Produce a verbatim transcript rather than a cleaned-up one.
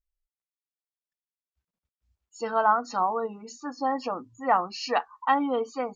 协和廊桥位于四川省资阳市安岳县